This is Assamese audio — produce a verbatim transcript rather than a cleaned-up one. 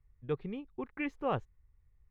খাদ্যখিনি উৎকৃষ্ট আছিল।